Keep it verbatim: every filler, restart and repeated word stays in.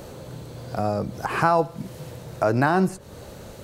uh, how a non